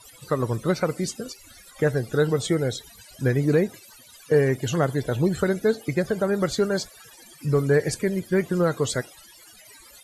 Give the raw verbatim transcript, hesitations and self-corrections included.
mostrarlo con tres artistas que hacen tres versiones de Nick Drake, eh, que son artistas muy diferentes y que hacen también versiones donde es que Nick Drake tiene una cosa